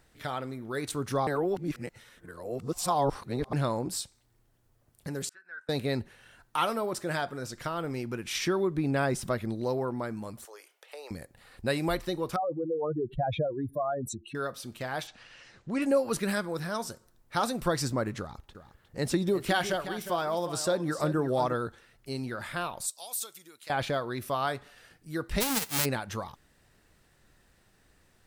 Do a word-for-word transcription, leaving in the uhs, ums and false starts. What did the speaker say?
economy, rates were dropping. They're old, but sorry, homes. And they're sitting there thinking, I don't know what's going to happen to this economy, but it sure would be nice if I can lower my monthly payment. Now, you might think, well, Tyler, wouldn't they want to do a cash out refi and secure up some cash? We didn't know what was going to happen with housing. Housing prices might have dropped. And so you do a cash out refi, all of a sudden you're underwater in your house. Also, if you do a cash out refi, your payment may not drop.